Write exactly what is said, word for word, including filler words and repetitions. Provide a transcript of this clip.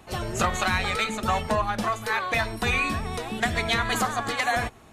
สงสารอย่างนี้สำรองโปรให้โปรสอาดเปียงปีนั่งกันยามไม่สกสปีได้